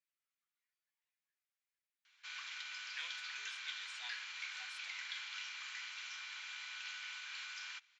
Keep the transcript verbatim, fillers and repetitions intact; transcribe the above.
Note closely the size of the glass top.